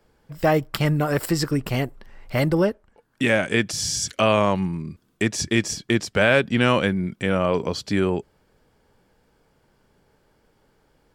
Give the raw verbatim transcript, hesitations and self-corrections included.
I cannot, I physically can't handle it. Yeah, it's um, it's it's it's bad, you know, and you know, I'll, I'll steal.